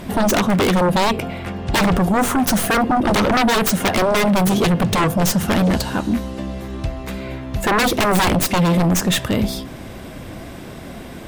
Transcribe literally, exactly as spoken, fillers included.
Ich finde es auch über ihren Weg, ihre Berufung zu finden und auch immer wieder zu verändern, wenn sich ihre Bedürfnisse verändert haben. Für mich ein sehr inspirierendes Gespräch.